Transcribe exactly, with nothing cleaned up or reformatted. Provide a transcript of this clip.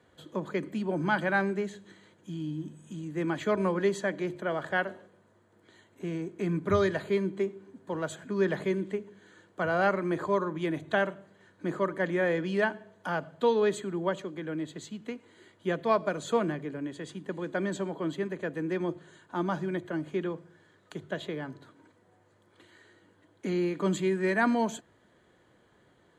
objetivos más grandes y, y de mayor nobleza, que es trabajar eh, en pro de la gente, por la salud de la gente, para dar mejor bienestar, mejor calidad de vida a todo ese uruguayo que lo necesite y a toda persona que lo necesite, porque también somos conscientes que atendemos a más de un extranjero que está llegando. Eh, consideramos